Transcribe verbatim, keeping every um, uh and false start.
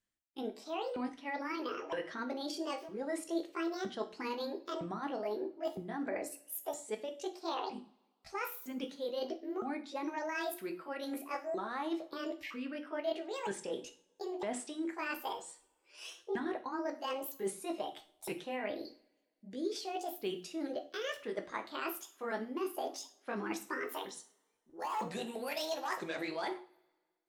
In Cary, North Carolina, with a combination of real estate financial planning and modeling with numbers specific to Cary, plus syndicated, more generalized recordings of live and pre-recorded real estate investing classes. Not all of them specific to Cary. Be sure to stay tuned after the podcast for a message from our sponsors. Well, good morning and welcome, everyone.